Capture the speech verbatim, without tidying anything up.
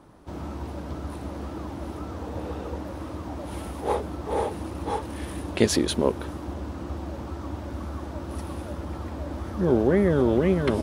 Can't see the smoke.